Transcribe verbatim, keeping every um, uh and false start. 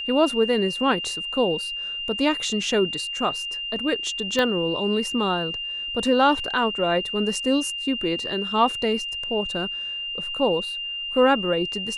He was within his rights, of course, but the action showed distrust, at which the general only smiled, but he laughed outright when the still stupid and half-dazed porter, of course, corroborated the